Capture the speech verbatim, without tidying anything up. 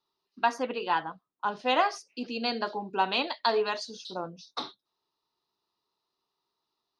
Va ser brigada, alferes i tinent de complement a diversos fronts.